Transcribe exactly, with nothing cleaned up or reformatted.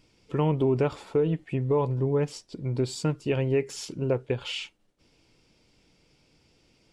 Plan d'eau d'Arfeuil puis borde l'ouest de Saint-Yrieix-la-Perche.